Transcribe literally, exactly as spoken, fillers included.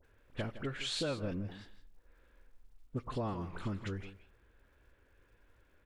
Chapter seven. The Clown Country.